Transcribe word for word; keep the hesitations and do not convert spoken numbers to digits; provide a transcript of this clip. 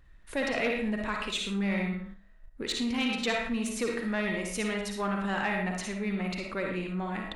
Freda opened the package from Miriam, which contained a Japanese silk kimono similar to one of her own that her roommate had greatly admired.